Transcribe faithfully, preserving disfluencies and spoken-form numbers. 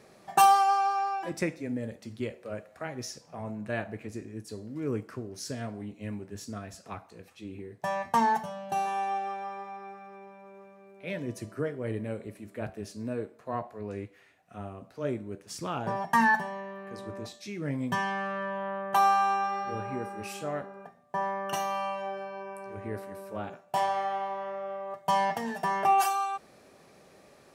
They take you a minute to get, but practice on that because it, it's a really cool sound where you end with this nice octave G here. And it's a great way to know if you've got this note properly uh, played with the slide, because with this G ringing, you'll hear if you're sharp, you'll hear if you're flat.